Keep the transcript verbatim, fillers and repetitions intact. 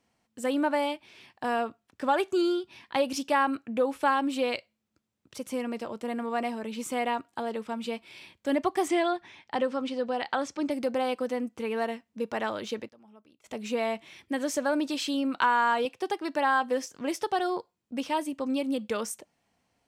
zajímavé, kvalitní a jak říkám, doufám, že přece jenom je to od renomovaného režiséra, ale doufám, že to nepokazil a doufám, že to bude alespoň tak dobré, jako ten trailer vypadal, že by to mohlo být. Takže na to se velmi těším a jak to tak vypadá, v listopadu vychází poměrně dost